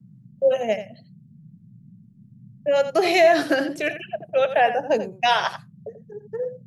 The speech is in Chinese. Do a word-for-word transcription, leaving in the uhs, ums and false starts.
对，呃，对呀，就是说出来的很尬。